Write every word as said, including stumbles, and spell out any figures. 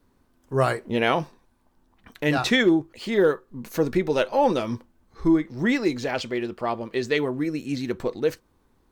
Right. You know? And yeah. two, here, for the people that own them, who really exacerbated the problem is they were really easy to put lift